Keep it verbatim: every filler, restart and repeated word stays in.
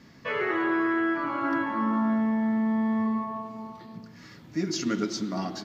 The instrument at Saint Mark's